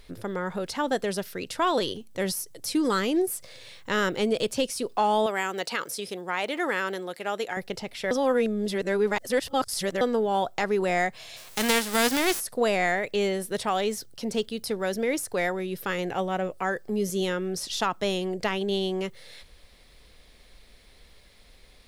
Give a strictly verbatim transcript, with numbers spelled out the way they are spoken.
from our hotel that there's a free trolley. There's two lines um, and it takes you all around the town. So you can ride it around and look at all the architecture. There's little rooms or there we write there's books or they're on the wall everywhere. And there's Rosemary Square is the trolleys can take you to Rosemary Square where you find a lot of art museums, shopping, dining.